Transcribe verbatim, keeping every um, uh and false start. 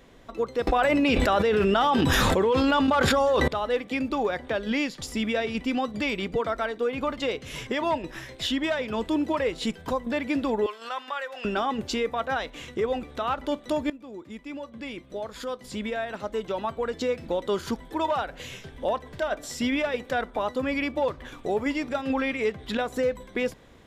করতে পারেননি তাদের নাম, রোল নাম্বার সহ তাদের কিন্তু একটা লিস্ট সিবিআই ইতিমধ্যেই রিপোর্ট আকারে তৈরি করেছে এবং সিবিআই নতুন করে শিক্ষকদের কিন্তু রোল নাম্বার এবং নাম চেয়ে পাঠায় এবং তার তথ্য কিন্তু ইতিমধ্যেই পর্ষদ সিবিআইয়ের হাতে জমা করেছে গত শুক্রবার। অর্থাৎ সিবিআই তার প্রাথমিক রিপোর্ট অভিজিৎ গাঙ্গুলির এজলাসে পেশ